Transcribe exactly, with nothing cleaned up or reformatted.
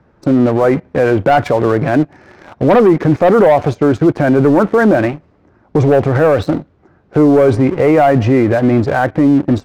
in the right at his back shoulder again. One of the Confederate officers who attended, there weren't very many, was Walter Harrison, who was the A I G, that means Acting